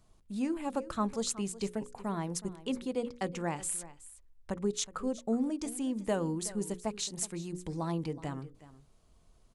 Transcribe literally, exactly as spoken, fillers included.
You have accomplished these different crimes with impudent address, but which could only deceive those whose affections for you blinded them.